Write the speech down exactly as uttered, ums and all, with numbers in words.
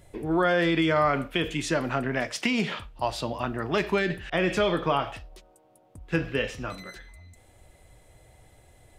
Radeon fifty-seven hundred X T, also under liquid, and it's overclocked to this number.